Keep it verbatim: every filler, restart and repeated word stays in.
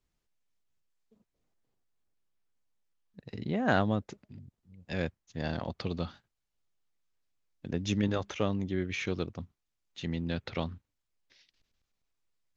E, Ya ama t- evet yani oturdu. Böyle Jimmy Neutron gibi bir şey olurdum. Jimmy Neutron.